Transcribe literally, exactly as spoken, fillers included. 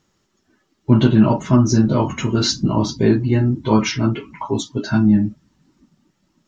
Unter den Opfern sind auch Touristen aus Belgien, Deutschland und Großbritannien.